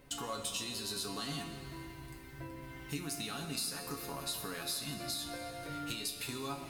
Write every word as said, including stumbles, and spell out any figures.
describes Jesus as a lamb. He was the only sacrifice for our sins. He is pure